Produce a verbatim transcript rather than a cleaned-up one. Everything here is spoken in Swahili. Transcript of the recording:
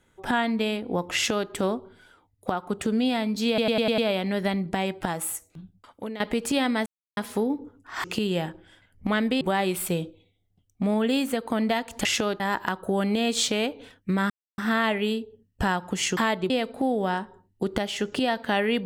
upande wa kushoto kwa kutumia njia ya Northern Bypass. Unapitia masafu hakia. Mwambie Bwaise, muulize kondakta shota akuoneshe mahali pa kushuka hadi kuwa utashukia karibu